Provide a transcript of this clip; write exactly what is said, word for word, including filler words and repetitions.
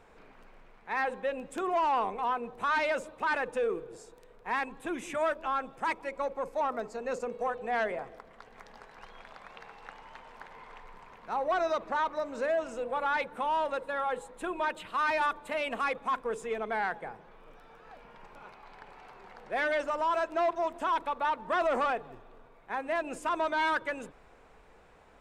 has been too long on pious platitudes and too short on practical performance in this important area. Now, one of the problems is what I call that there is too much high-octane hypocrisy in America. There is a lot of noble talk about brotherhood, and then some Americans